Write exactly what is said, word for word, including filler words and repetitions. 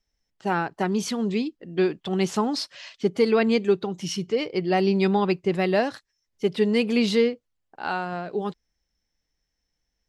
Ta ta mission de vie, de ton essence, c'est t'éloigner de l'authenticité et de l'alignement avec tes valeurs, c'est te négliger, heu, ou en